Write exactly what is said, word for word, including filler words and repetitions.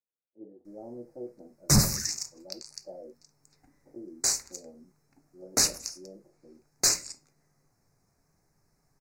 It is the only treatment available for late-stage ciliform liver leukodystrophy.